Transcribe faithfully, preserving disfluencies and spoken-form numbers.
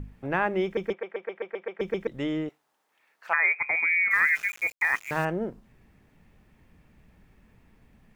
หน้านี้ก็ดีนั้น